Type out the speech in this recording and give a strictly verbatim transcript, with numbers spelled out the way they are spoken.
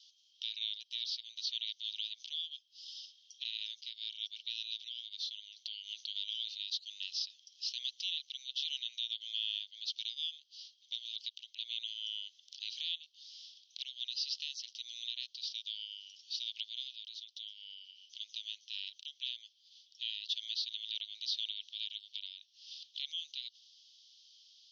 per le diverse condizioni che abbiamo trovato in prova e anche per, per via delle prove che sono molto, molto veloci e sconnesse. Stamattina il primo giro non è andato come, come speravamo, abbiamo qualche problemino ai freni, però con assistenza il team Munaretto è stato, è stato preparato e ha risolto prontamente il problema e ci ha messo nelle migliori condizioni per poter recuperare. Rimonta che